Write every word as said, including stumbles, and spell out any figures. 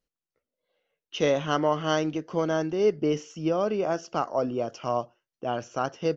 که هماهنگ کننده بسیاری از فعالیت‌ها در سطح